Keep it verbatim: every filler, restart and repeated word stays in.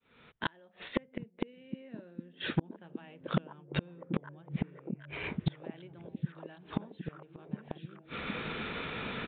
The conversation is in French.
Alors cet été, euh, je pense que ça va être un peu, pour moi, c'est, je vais aller dans le sud de la France, je vais aller voir ma famille.